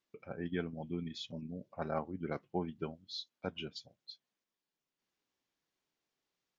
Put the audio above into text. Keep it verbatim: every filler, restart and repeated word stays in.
a également donné son nom à la rue de la Providence adjacente.